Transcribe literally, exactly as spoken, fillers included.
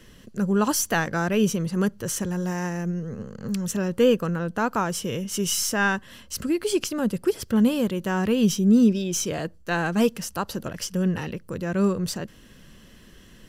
nagu lastega reisimise mõttes sellele, sellele teekonnale tagasi, siis, siis ma küsiks niimoodi, et kuidas planeerida reisi nii viisi, et väikesed lapsed oleksid õnnelikud ja rõõmsad.